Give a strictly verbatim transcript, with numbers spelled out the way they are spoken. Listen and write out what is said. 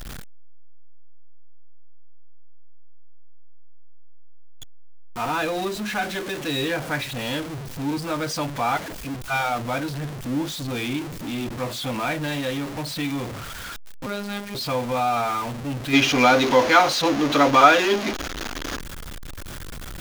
Ah, eu uso o chat G P T já faz tempo, uso na versão paga, que dá vários recursos aí e profissionais, né? E aí eu consigo, por exemplo, salvar um contexto lá de qualquer assunto do trabalho